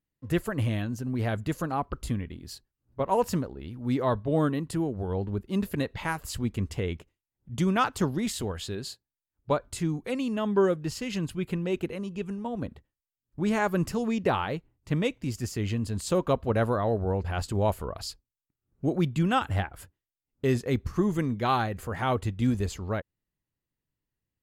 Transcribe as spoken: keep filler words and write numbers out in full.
different hands and we have different opportunities. But ultimately, we are born into a world with infinite paths we can take, due not to resources, but to any number of decisions we can make at any given moment. We have until we die to make these decisions and soak up whatever our world has to offer us. What we do not have is a proven guide for how to do this right.